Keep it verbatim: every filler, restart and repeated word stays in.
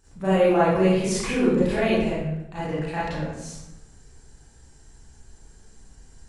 Very likely his crew betrayed him, added Hatteras.